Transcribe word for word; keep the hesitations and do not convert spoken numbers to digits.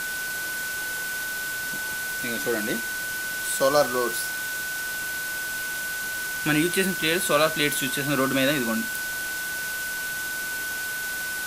ఇంకా చూడండి solar roads మనం యూజ్ చేసిన ప్లేట్స్ సోలార్ ప్లేట్స్ యూజ్ చేసిన రోడ్డు మీద ఇదిగోండి